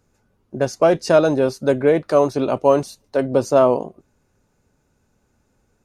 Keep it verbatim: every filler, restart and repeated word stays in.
Despite challenges, the Great Council appoints Tegbessou.